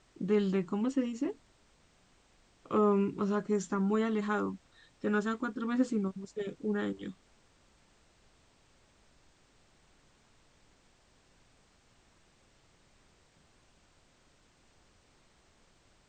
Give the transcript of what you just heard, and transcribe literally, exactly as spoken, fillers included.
del de, ¿cómo se dice? Um, o sea, que está muy alejado, que no sea cuatro meses, sino, no sé, un año.